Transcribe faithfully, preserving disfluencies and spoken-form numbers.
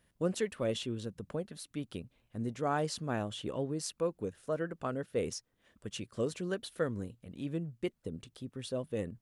Once or twice she was at the point of speaking, and the dry smile she always spoke with fluttered upon her face, but she closed her lips firmly and even bit them to keep herself in.